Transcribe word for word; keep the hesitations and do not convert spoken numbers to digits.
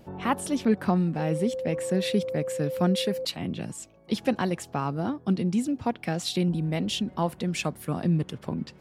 Herzlich willkommen bei Sichtwechsel, Schichtwechsel von Shift Changers. Ich bin Alex Barber und in diesem Podcast stehen die Menschen auf dem Shopfloor im Mittelpunkt.